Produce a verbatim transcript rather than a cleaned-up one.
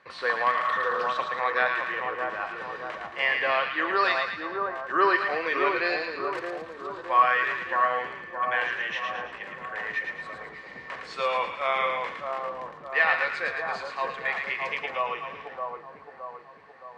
say along a curve or something like that, you'd be able to do that. And uh, you're really, you're really, you're really only limited by your own imagination and creation. So, uh, yeah, that's it. This is how to make a table belly.